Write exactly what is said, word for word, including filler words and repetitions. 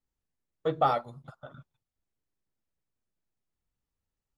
Foi pago.